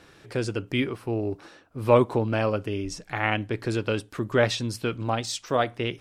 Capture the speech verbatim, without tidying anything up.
because of the beautiful vocal melodies and because of those progressions that might strike the